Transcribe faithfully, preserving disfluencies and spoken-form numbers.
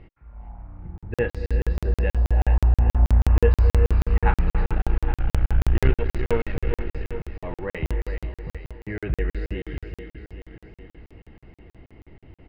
This is the death path. This is capture. Here the soldiers are raised. Here they receive